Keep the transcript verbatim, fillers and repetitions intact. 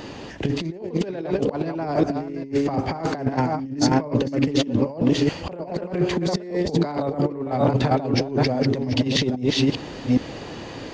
re tlile go tswelela le kwalela lefapha kana municipal demarcation board gore ba tle re thuse go ka rarabolola bothata jo jwa demarcation